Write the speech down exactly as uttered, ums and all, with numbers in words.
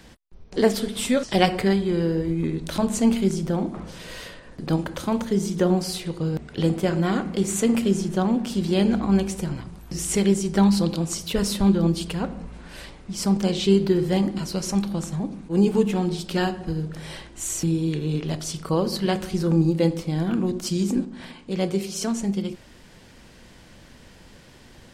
La structure, elle accueille euh, trente-cinq résidents, donc trente résidents sur euh, l'internat et cinq résidents qui viennent en externat. Ces résidents sont en situation de handicap. Ils sont âgés de vingt à soixante-trois ans. Au niveau du handicap, euh, c'est la psychose, la trisomie vingt et un, l'autisme et la déficience intellectuelle.